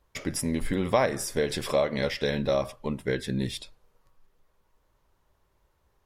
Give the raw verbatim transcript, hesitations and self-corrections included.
Spitzengefühl weiß, welche Fragen er stellen darf und welche nicht.